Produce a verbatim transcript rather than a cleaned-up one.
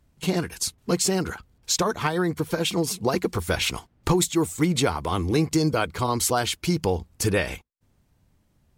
Candidates like Sandra. Start hiring professionals like a professional. Post your free job on linkedin dot com slash people today.